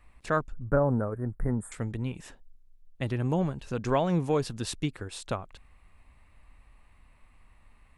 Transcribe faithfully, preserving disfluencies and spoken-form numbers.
Sharp bell note impinged from beneath, and in a moment the drawling voice of the speaker stopped.